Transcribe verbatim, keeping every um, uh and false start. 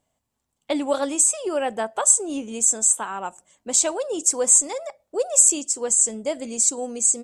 Lweɣlis-i yura-d aṭas n yidlisen s taɛrabt, maca win yettwassnen, win i s-yettwassen d adlis iwumi isem